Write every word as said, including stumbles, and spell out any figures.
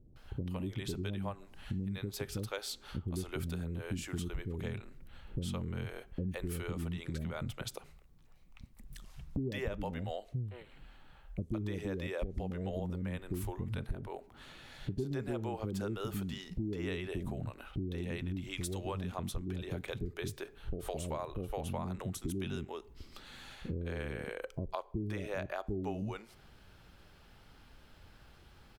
dronning Elisabeth i hånden i nitten seksogtres, og så løftede han øh, Jules Rimet-pokalen som øh, anfører for de engelske verdensmester. Det er Bobby Moore. Mm. Og det her, det er Bobby Moore, The Man in Full, den her bog. Så den her bog har vi taget med, fordi det er et af ikonerne. Det er en af de helt store. Det er ham, som Pelé har kaldt den bedste forsvar, forsvar han nogensinde spillede imod. Øh, og det her er bogen,